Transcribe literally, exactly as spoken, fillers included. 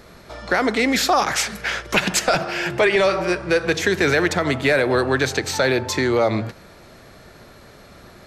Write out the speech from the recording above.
Grandma gave me socks. But, uh, but you know, the, the, the truth is every time we get it, we're, we're just excited to, um,